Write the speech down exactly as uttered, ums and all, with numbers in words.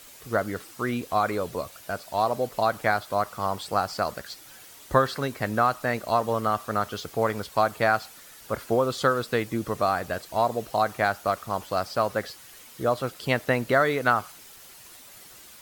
to grab your free audiobook. That's audiblepodcast.com slash Celtics. Personally, cannot thank Audible enough for not just supporting this podcast, but for the service they do provide. That's audiblepodcast.com slash Celtics. We also can't thank Gary enough